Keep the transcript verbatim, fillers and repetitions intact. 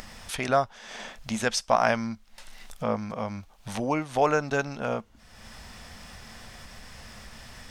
Fehler, die selbst bei einem ähm, ähm, wohlwollenden äh,